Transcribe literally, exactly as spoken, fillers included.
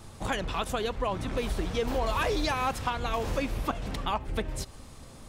快点爬出来，要不然我就被水淹没了！哎呀，惨了，我被飞打飞起。